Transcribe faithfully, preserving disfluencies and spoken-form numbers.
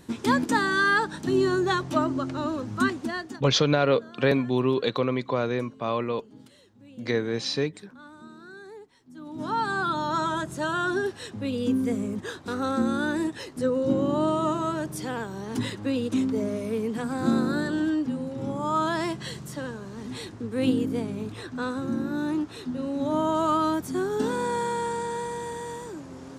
Bolsonaroren buru ekonomikoa den Paolo Guedesek breathing on the water, breathing on the water, breathing on the water.